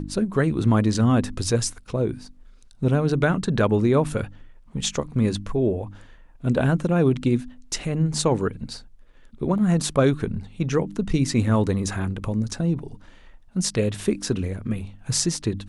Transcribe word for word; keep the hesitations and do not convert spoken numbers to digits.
So great was my desire to possess the clothes that I was about to double the offer, which struck me as poor, and add that I would give ten sovereigns. But when I had spoken, he dropped the piece he held in his hand upon the table, and stared fixedly at me, assisted